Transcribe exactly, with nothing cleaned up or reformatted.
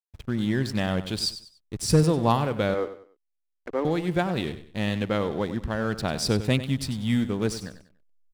three years now, it just, it says a lot about, about what you value and about what you prioritize. So thank you to you, the listener.